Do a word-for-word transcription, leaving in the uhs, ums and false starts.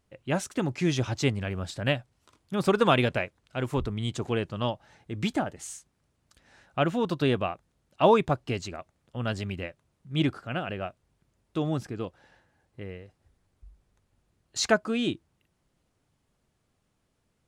安くてもきゅうじゅうはちえんになりましたね。でもそれでもありがたいアルフォートミニチョコレートのビターです。アルフォートといえば青いパッケージがおなじみで、ミルクかなあれがと思うんですけど、えー、四角い